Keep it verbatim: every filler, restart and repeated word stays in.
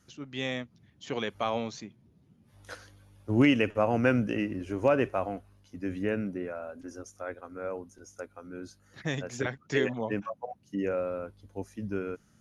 ou bien sur les parents aussi? Oui, les parents, même des, je vois des parents qui deviennent des, euh, des Instagrammeurs ou des Instagrammeuses. Exactement. Des, des mamans qui, euh, qui profitent de,